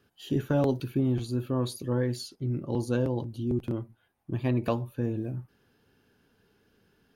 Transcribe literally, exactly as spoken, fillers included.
He failed to finish the first race in Losail due to mechanical failure.